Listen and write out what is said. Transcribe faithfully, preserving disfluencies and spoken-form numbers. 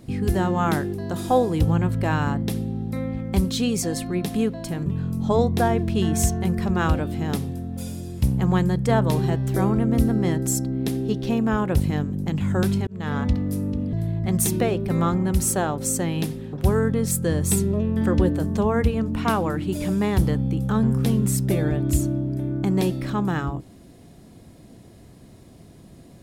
who thou art, the Holy One of God. And Jesus rebuked him, Hold thy peace, and come out of him. And when the devil had thrown him in the midst, he came out of him, and hurt him not. And spake among themselves, saying, The word is this, for with authority and power he commandeth the unclean spirits, and they come out.